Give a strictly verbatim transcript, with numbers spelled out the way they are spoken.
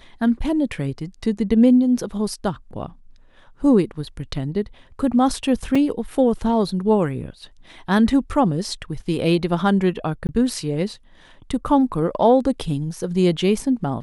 and penetrated to the dominions of Hosdaqua, who, it was pretended, could muster three or four thousand warriors, and who promised, with the aid of a hundred arquebusiers, to conquer all the kings of the adjacent mountains